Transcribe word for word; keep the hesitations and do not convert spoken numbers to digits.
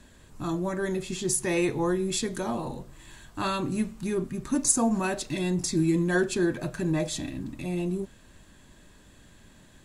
uh, wondering if you should stay or you should go. Um, you, you, you put so much into, you nurtured a connection, and you